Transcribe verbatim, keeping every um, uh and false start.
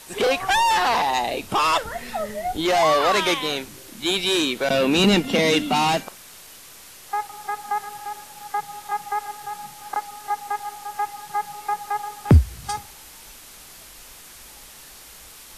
Hey, Craig! Pop! Yo, what a good game. G G, bro. Me and him carried five.